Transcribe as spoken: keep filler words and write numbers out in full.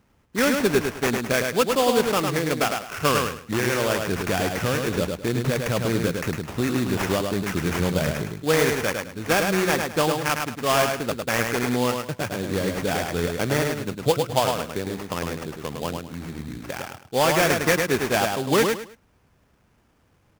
You're into this fintech. What's all this I'm hearing about Current? You're going to like this guy. Current is a fintech company that's completely disrupting traditional banking. Wait a second. Does that mean I don't have to drive to the bank anymore? Yeah, exactly. I manage an important part of my family's finances from one easy-to-use app. Well, I got to get this app, but where...